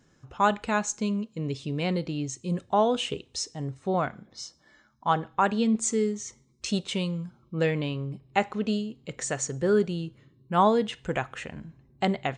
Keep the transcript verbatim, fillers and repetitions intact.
Podcasting in the humanities in all shapes and forms, on audiences, teaching, learning, equity, accessibility, knowledge production, and everything.